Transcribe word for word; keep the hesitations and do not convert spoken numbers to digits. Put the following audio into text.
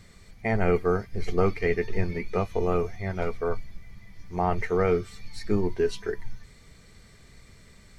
Hanover is located in the Buffalo-Hanover-Montrose School District.